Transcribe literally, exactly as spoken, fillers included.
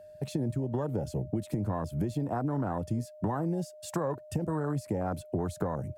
into a blood vessel, which can cause vision abnormalities, blindness, stroke, temporary scabs, or scarring.